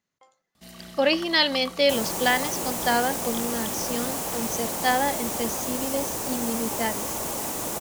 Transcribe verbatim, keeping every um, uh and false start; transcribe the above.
Originalmente los planes contaban con una acción concertada entre civiles y militares.